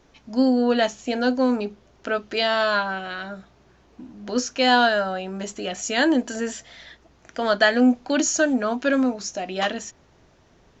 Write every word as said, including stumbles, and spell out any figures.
Google, haciendo como mi propia búsqueda o investigación. Entonces, como tal, un curso no, pero me gustaría recibir.